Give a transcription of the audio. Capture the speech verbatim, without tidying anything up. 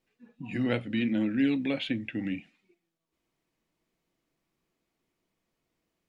You have been a real blessing to me.